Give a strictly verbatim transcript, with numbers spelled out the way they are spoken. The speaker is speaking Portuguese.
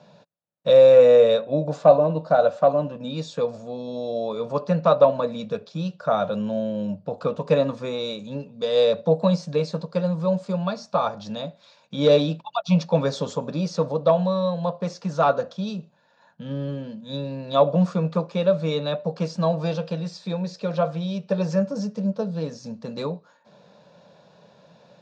Eh, Hugo, falando, cara, falando nisso, eu vou, eu vou tentar dar uma lida aqui, cara, num, porque eu tô querendo ver, em- é, por coincidência, eu tô querendo ver um filme mais tarde, né? E aí, como a gente conversou sobre isso, eu vou dar uma, uma pesquisada aqui, hum, em algum filme que eu queira ver, né? Porque senão eu vejo aqueles filmes que eu já vi trezentas e trinta vezes, entendeu?